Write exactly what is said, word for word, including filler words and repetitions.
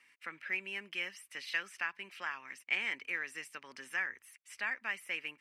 From premium gifts to show-stopping flowers and irresistible desserts, start by saving